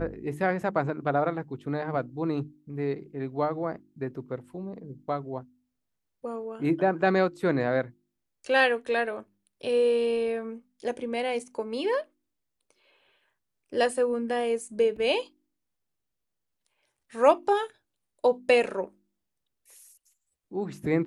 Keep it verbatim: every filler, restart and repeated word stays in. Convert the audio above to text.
Esa, esa pa- palabra la escuché una vez a Bad Bunny, de el guagua de tu perfume, el guagua. Guagua. Y da- dame opciones, a ver. Claro, claro. Em, la primera es comida, la segunda es bebé, ropa o perro. Uy, estoy